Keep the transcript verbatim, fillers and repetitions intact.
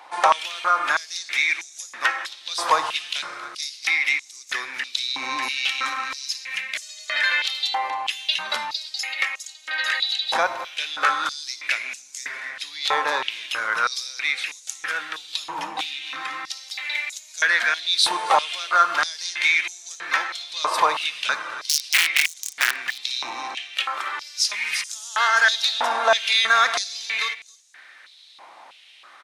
ಅವರ ನಡೆದಿರುವ ಸ್ವಹಿತಕ್ಕೆ ಹಿಡಿದುದೊಂದಿ ಕತ್ತಲಲ್ಲಿ ಕಂಗೆಟ್ಟು ಎಡವಿ ನಡವರಿಸುತ್ತಿರಲು ಕಡೆಗಣಿಸುತ್ತವರ ನಡೆದಿರುವನೊಬ್ಬ ಸ್ವಹಿತಕ್ಕೆ ಹಿಡಿದುದೊಂದಿ ಸಂಸ್ಕಾರವಿಲ್ಲ ಹೆಣಗೆಂದು